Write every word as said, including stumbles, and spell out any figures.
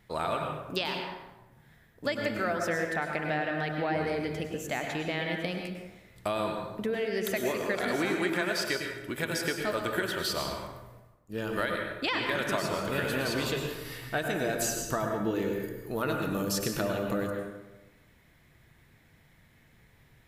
Loud? Yeah. Like the girls are talking about him, like why they had to take the statue down, I think. Um, do we do the sexy well, Christmas song? We, we kind of skipped, we kind of skipped oh. uh, the Christmas song. Yeah. Right? Yeah. We gotta talk about the yeah, Christmas yeah, we should. I think that's probably one of the most compelling parts.